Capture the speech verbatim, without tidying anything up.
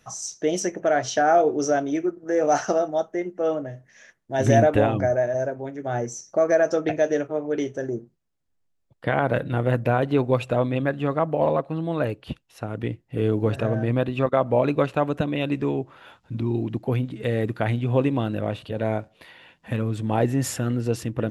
pensa que para achar os amigos levava mó tempão, né? Mas era bom, Então, cara, era bom demais. Qual que era a tua brincadeira favorita ali? cara, na verdade eu gostava mesmo era de jogar bola lá com os moleques, sabe? Eu gostava Aham. mesmo era de jogar bola e gostava também ali do, do, do, corrinho de- eh, do carrinho de rolimã, né? Eu acho que era, eram os mais insanos assim pra